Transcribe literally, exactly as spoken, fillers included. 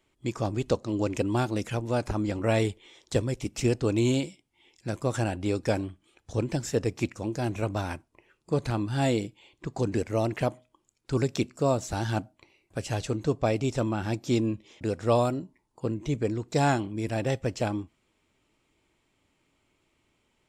มีความวิตกกังวลกันมากเลยครับว่าทำอย่างไรจะไม่ติดเชื้อตัวนี้แล้วก็ขนาดเดียวกันผลทางเศรษฐกิจของการระบาดก็ทำให้ทุกคนเดือดร้อนครับธุรกิจก็สาหัสประชาชนทั่วไปที่ทำมาหากินเดือดร้อนคนที่เป็นลูกจ้างมีรายได้ประจำ